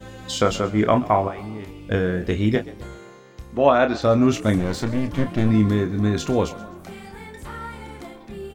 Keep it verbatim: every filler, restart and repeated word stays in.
Så, så vi omgraver egentlig øh, det hele. Hvor er det så, nu springer jeg så lige dybt ind i med, med stort